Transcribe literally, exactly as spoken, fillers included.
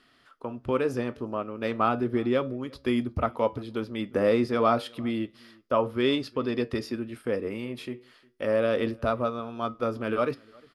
Como, por exemplo, mano, o Neymar deveria muito ter ido para a Copa de dois mil e dez. Eu acho que talvez poderia ter sido diferente. Era, ele estava numa das melhores